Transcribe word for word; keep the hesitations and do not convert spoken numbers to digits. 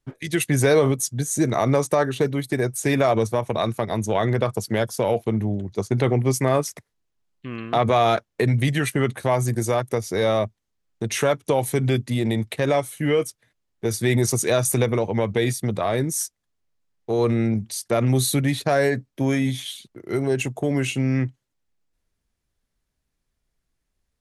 Im Videospiel selber wird es ein bisschen anders dargestellt durch den Erzähler, aber es war von Anfang an so angedacht. Das merkst du auch, wenn du das Hintergrundwissen hast. Hm. Aber im Videospiel wird quasi gesagt, dass er eine Trapdoor findet, die in den Keller führt. Deswegen ist das erste Level auch immer Basement eins. Und dann musst du dich halt durch irgendwelche komischen